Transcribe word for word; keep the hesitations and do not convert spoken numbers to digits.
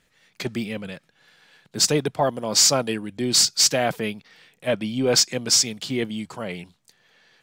could be imminent. The State Department on Sunday reduced staffing at the U S Embassy in Kiev, Ukraine.